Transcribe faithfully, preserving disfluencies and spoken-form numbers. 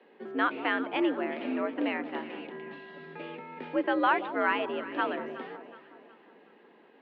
Not found anywhere in North America. With a large variety of colors,